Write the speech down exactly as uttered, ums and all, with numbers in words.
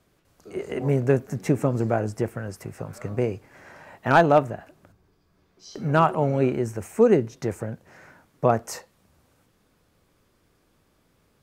I mean, the, the two films are about as different as two films can be. And I love that. Not only is the footage different, but